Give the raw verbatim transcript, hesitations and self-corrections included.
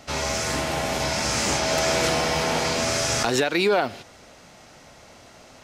Allá arriba